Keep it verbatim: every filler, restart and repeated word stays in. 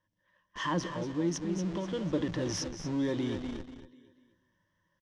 has always been important, but it has really